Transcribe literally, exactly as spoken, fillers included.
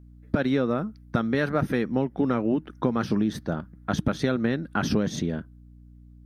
període també es va fer molt conegut com a solista, especialment a Suècia.